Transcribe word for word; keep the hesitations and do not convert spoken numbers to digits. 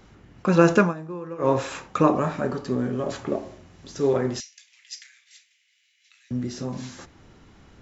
Cause last time I go a lot of club lah. I go to a lot of club, so I listen to all this kind of R and B song.